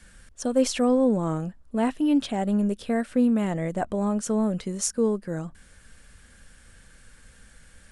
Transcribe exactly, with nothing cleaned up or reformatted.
So they stroll along, laughing and chatting in the carefree manner that belongs alone to the schoolgirl.